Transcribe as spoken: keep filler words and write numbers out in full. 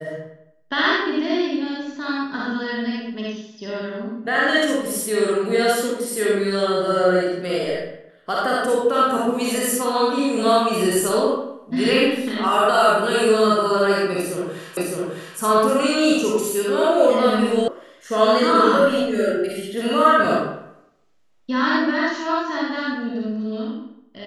Ben bir de Yunanistan adalarına gitmek istiyorum. Ben de çok istiyorum. Bu yaz çok istiyorum Yunan adalarına gitmeyi. Hatta toptan kapı vizesi falan değil, Yunan vizesi alıp direkt ardı ardına Yunan adalarına gitmek istiyorum. Santorini'yi çok istiyordum ama oradan bir yol. Şu an ne durumda Aa, bilmiyorum. Bir fikrin var mı? yani ben şu an senden duydum bunu.